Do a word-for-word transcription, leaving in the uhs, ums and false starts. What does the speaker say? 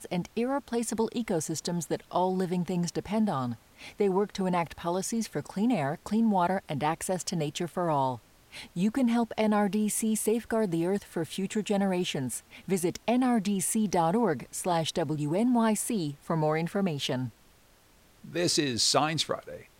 and irreplaceable ecosystems that all living things depend on. They work to enact policies for clean air, clean water, and access to nature for all. You can help N R D C safeguard the Earth for future generations. Visit N R D C dot org slash W N Y C for more information. This is Science Friday